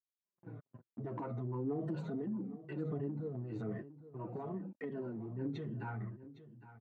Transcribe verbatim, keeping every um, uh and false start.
D'acord amb el Nou Testament, era parenta d'Elisabet, la qual era de llinatge d'Aaron.